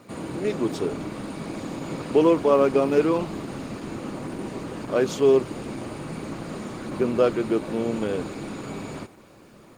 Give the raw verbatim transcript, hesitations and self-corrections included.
միգուցե բոլոր պարագաներում այսօր գնդակը գտնվում է